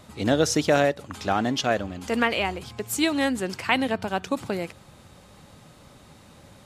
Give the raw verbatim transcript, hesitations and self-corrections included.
innere Sicherheit und klaren Entscheidungen. Denn mal ehrlich, Beziehungen sind keine Reparaturprojekte.